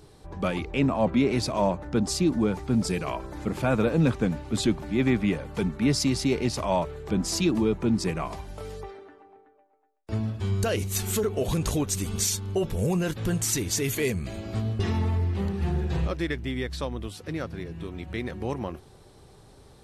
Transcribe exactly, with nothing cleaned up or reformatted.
by n a b s a punt co punt z a. Vir verdere inligting besoek w w w punt b c c s a punt co punt z a. Tyd vir oggendgodsdiens op honderd punt ses F M. Nou direk die week saam met ons in die ateljee Dominee Ben Borman.